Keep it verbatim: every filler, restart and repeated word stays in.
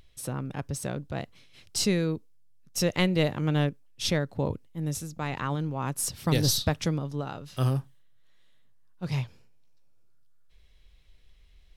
some episode, but to to end it, I'm going to share a quote, and this is by Alan Watts from yes. The Spectrum of Love. Uh-huh. Okay.